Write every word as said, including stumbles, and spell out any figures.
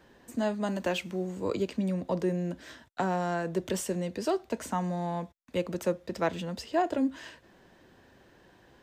В мене теж був як мінімум один е, депресивний епізод, так само, якби це підтверджено психіатром.